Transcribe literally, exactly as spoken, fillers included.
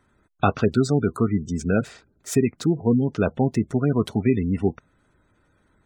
Après deux ans de covid dix-neuf, Selectour remonte la pente et pourrait retrouver les niveaux